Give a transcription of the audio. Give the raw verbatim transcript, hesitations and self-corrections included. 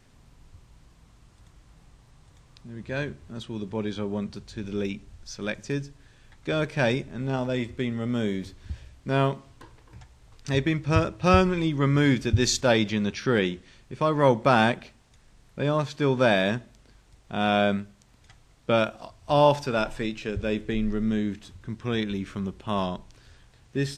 There we go. That's all the bodies I wanted to delete selected. Go OK, and now they've been removed. Now, they've been per permanently removed at this stage in the tree. If I roll back, they are still there, um, but after that feature, they've been removed completely from the part. This